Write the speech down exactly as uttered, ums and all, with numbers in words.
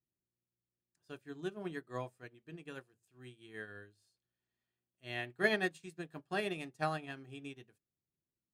So if you're living with your girlfriend, you've been together for three years, and granted, she's been complaining and telling him he needed to